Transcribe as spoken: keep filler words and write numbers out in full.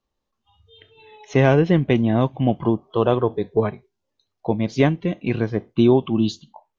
Se ha desempeñado como productor agropecuario, comerciante y receptivo turístico.